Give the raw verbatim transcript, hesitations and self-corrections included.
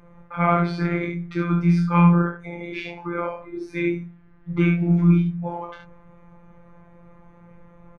How to say to discover in Haitian Creole, you say découvrir honte.